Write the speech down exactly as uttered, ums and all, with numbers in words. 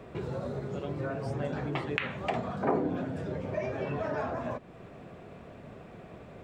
Parang style naging sa'yo.